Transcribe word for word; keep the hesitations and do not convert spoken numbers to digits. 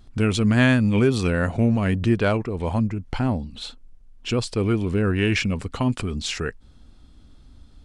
There's a man lives there whom I did out of a hundred pounds. Just a little variation of the confidence trick.